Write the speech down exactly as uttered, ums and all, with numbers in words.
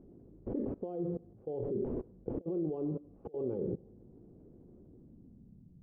six five four six seven one four nine.